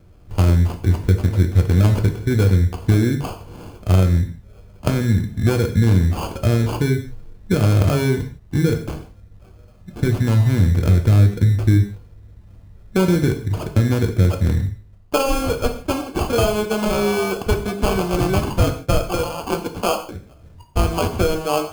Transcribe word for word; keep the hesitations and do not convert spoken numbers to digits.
Um, it's technically type in now text that includes, um, um, what it means. Uh, so, yeah, I look, taking my hand, uh, dive into what it is and what it does mean.